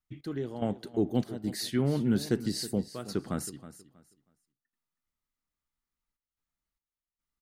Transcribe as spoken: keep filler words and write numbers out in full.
tolérantes aux contradictions ne satisfont pas ce principe.